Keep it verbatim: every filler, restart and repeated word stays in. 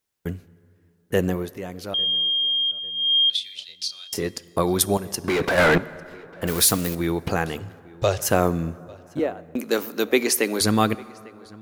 Then there was the anxiety. I always wanted to be a parent, and it was something we were planning. But um, yeah, I think the the biggest thing was, am I going to